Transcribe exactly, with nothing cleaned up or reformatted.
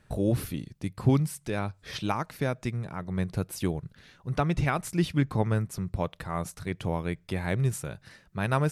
Profi, die Kunst der schlagfertigen Argumentation. Und damit herzlich willkommen zum Podcast Rhetorik Geheimnisse. Mein Name ist